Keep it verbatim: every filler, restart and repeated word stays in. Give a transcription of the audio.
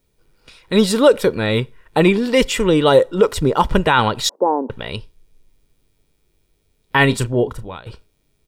And he just looked at me, and he literally, like, looked me up and down, like, scanned me. And he just walked away.